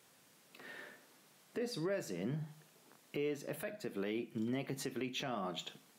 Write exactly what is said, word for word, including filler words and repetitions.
This resin is effectively negatively charged,